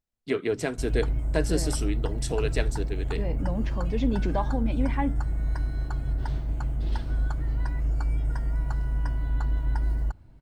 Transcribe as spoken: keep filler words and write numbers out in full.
有有这样子对，但是是属于浓稠的这样子，对不对？对，浓稠就是你煮到后面，因为它